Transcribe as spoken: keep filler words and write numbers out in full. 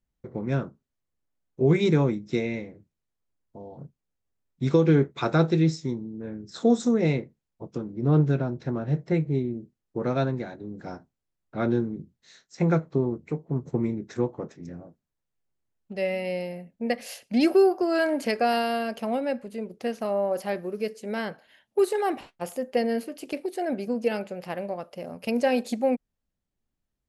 보면 오히려 이게 어, 이거를 받아들일 수 있는 소수의 어떤 인원들한테만 혜택이 돌아가는 게 아닌가라는 생각도 조금 고민이 들었거든요. 네. 근데 미국은 제가 경험해 보진 못해서 잘 모르겠지만 호주만 봤을 때는 솔직히 호주는 미국이랑 좀 다른 것 같아요. 굉장히 기본